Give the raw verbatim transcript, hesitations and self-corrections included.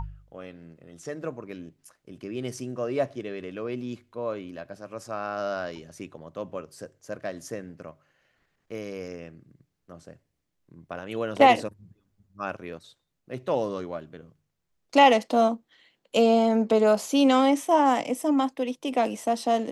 o en, en el centro, porque el, el que viene cinco días quiere ver el Obelisco y la Casa Rosada y así, como todo por cerca del centro. Eh, no sé. Para mí Buenos Aires Claro, son barrios. Es todo igual, pero... claro, es todo. Em, pero sí, ¿no? Esa, esa más turística quizás ya